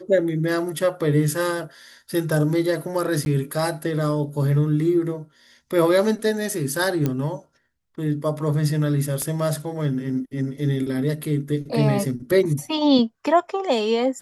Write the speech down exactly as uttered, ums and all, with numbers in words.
que a mí me da mucha pereza sentarme ya como a recibir cátedra o coger un libro. Pues obviamente es necesario, ¿no? Pues para profesionalizarse más como en, en, en, en el área que, te- que me Eh, desempeño. sí, creo que leí